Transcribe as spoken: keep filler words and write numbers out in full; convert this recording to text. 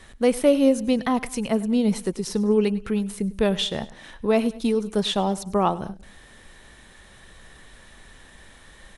They say he has been acting as minister to some ruling prince in Persia, where he killed the Shah's brother.